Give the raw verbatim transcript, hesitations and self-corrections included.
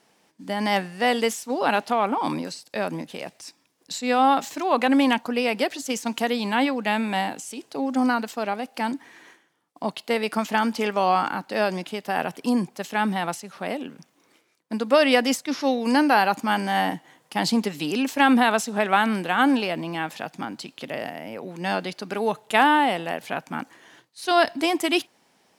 Den är väldigt svår att tala om, just ödmjukhet. Så jag frågade mina kollegor, precis som Karina gjorde med sitt ord hon hade förra veckan. Och det vi kom fram till var att ödmjukhet är att inte framhäva sig själv. Men då börjar diskussionen där att man eh, kanske inte vill framhäva sig själv av andra anledningar. För att man tycker det är onödigt att bråka eller för att man... Så det är inte riktigt